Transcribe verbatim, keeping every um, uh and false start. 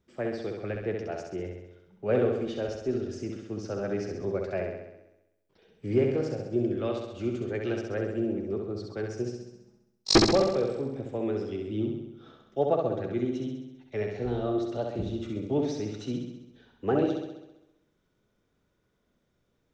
Files were collected last year, while officials still received full salaries and overtime. Vehicles have been lost due to reckless driving with no consequences. We call for a full performance review, proper accountability, and a turnaround strategy to improve safety, manage